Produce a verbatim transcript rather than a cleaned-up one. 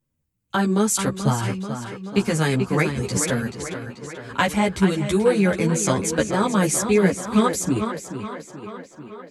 I must reply, because I am greatly disturbed. I've had to endure your insults, but now my spirit prompts me.